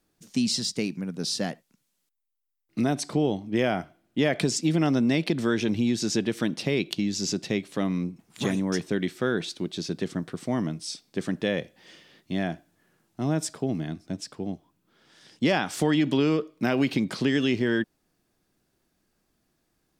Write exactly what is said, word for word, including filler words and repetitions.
thesis statement of the set. And that's cool. Yeah. Yeah, because even on the naked version, he uses a different take. He uses a take from right. January thirty-first, which is a different performance, different day. Yeah. Oh, that's cool, man. That's cool. Yeah, For You Blue. Now we can clearly hear